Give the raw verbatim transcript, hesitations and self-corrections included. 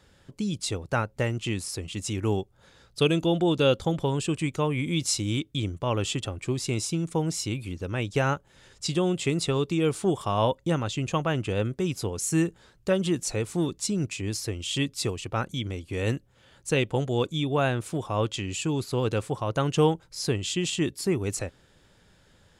第九大单日损失纪录。昨天公布的通膨数据高于预期，引爆了市场出现腥风血雨的卖压。其中，全球第二富豪亚马逊创办人贝佐斯单日财富净值损失九十八亿美元，在彭博亿万富豪指数所有的富豪当中，损失是最为惨。